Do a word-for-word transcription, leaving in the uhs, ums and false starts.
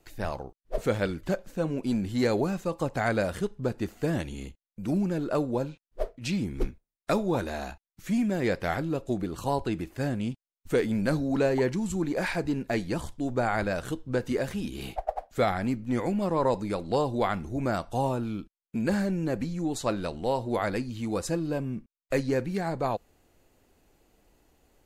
أكثر، فهل تأثم إن هي وافقت على خطبة الثاني دون الأول؟ جيم. أولا، فيما يتعلق بالخاطب الثاني فإنه لا يجوز لأحد أن يخطب على خطبة أخيه، فعن ابن عمر رضي الله عنهما قال: نهى النبي صلى الله عليه وسلم أن يبيع بعض